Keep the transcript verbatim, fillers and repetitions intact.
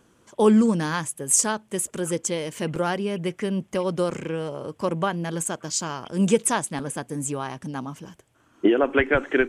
O lună astăzi, șaptesprezece februarie, de când Teodor Corban ne-a lăsat așa, înghețați ne-a lăsat în ziua aia când am aflat. El a plecat, cred